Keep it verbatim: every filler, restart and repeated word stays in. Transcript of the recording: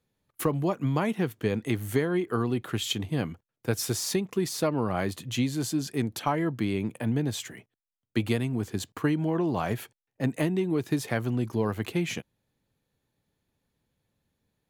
from what might have been a very early Christian hymn that succinctly summarized Jesus' entire being and ministry, beginning with his premortal life and ending with his heavenly glorification.